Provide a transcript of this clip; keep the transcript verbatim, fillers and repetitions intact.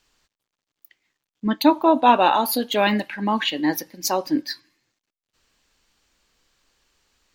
Motoko Baba also joined the promotion as a consultant.